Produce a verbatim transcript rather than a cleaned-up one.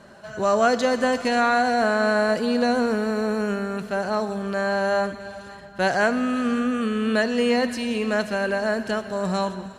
ووجدك عائلا فأغنى فأما اليتيم فلا تقهر